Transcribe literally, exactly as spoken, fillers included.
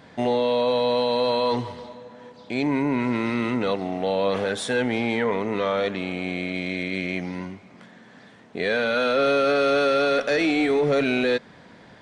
الله إن الله سميع عليم يا أيها الذين